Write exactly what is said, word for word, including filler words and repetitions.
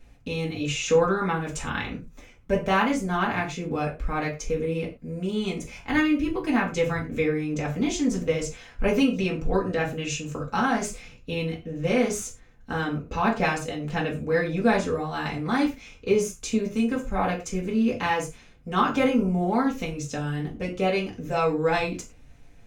in a shorter amount of time. But that is not actually what productivity means. And I mean, people can have different varying definitions of this, but I think the important definition for us in this um, podcast and kind of where you guys are all at in life is to think of productivity as not getting more things done, but getting the right